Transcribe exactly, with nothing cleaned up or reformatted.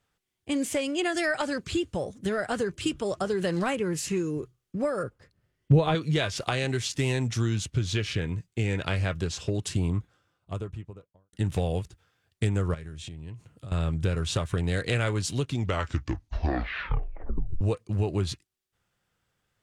in saying, you know, there are other people. There are other people other than writers who work. Well, I, yes, I understand Drew's position, and I have this whole team, other people that aren't involved in the writers' union um, that are suffering there. And I was looking back at the pressure. What what was